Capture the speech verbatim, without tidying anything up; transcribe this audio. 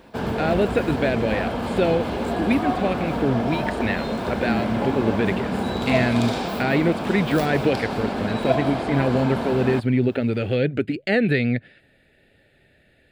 Uh, let's set this bad boy up. So, we've been talking for weeks now about the book of Leviticus. And, uh, you know, it's a pretty dry book at first glance. So I think we've seen how wonderful it is when you look under the hood. But the ending